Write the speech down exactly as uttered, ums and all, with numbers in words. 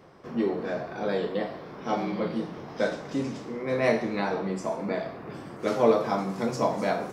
อยู่กับอะไรอย่างเงี้ยทำบางทีแต่ที่แน่ๆคืองานเรามีสองแบบแล้วพอเราทำทั้งสองแบบ